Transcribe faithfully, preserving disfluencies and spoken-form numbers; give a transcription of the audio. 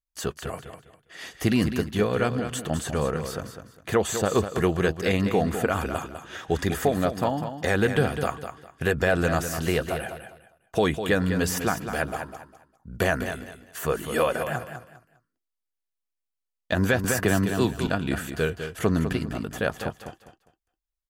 uppdrag. Till intet göra motståndsrörelsen, krossa upproret en gång för alla och tillfångata eller döda rebellernas ledare, pojken med slangbällan, Benny förgöraren. En vettskrämd uggla lyfter från en brinnande trädtopp.